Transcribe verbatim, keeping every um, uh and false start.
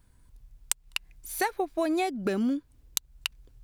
Seƒoƒo nye gbemu.